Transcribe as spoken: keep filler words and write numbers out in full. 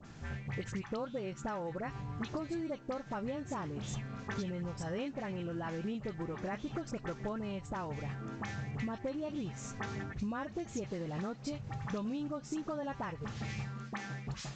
escritor de esta obra, y con su director Fabián Sales, quienes nos adentran en los laberintos burocráticos que propone esta obra. Materia Gris, martes siete de la noche, domingo cinco de la tarde.